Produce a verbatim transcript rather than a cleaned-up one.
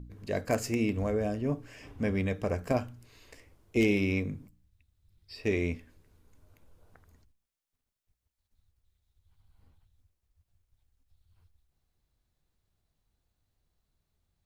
ya casi nueve años, me vine para acá. Y sí,